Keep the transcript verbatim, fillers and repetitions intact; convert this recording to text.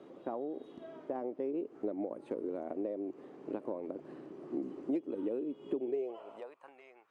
khấu, trang trí là mọi sự là anh em rất hoàn tất, nhất là giới trung niên, giới thanh niên.